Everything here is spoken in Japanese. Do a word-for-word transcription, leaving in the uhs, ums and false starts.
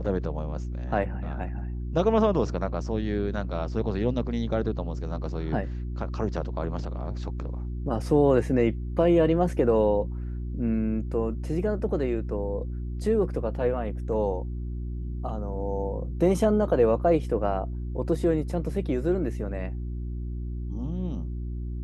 改めて思いますね。はいはいはいはい。中村さんはどうですか？なんかそういう、なんか、それこそいろんな国に行かれてると思うんですけど、なんかそういう、はい、カルチャーとかありましたか？ショックとか。まあそうですね、いっぱいありますけど、うんと、手近なところで言うと、中国とか台湾行くと、あのー、電車の中で若い人がお年寄りにちゃんと席譲るんですよね。